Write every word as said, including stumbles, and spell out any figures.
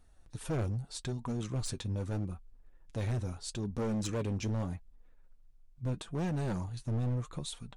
The fern still grows russet in November, the heather still burns red in July. But where now is the manor of Cosford?